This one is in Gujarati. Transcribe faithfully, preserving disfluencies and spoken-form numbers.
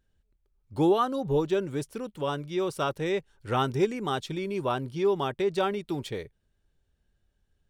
ગોવાનું ભોજન વિસ્તૃત વાનગીઓ સાથે રાંધેલી માછલીની વાનગીઓ માટે જાણીતું છે.